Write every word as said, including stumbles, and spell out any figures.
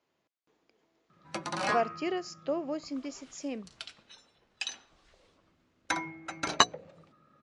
Квартира сто восемьдесят семь.